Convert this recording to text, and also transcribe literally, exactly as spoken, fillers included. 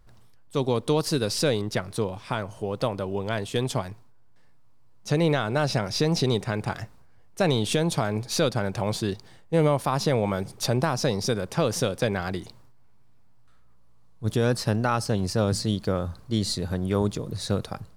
做过多次的摄影讲座和活动的文案宣传。陈琳啊，那想先请你谈谈，在你宣传社团的同时，你有没有发现我们成大摄影社的特色在哪里？我觉得成大摄影社是一个历史很悠久的社团，